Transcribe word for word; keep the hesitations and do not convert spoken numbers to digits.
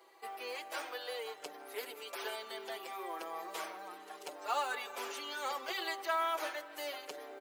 के कमले फिर भी चैन नहीं होना, सारी खुशियां मिल जावन ते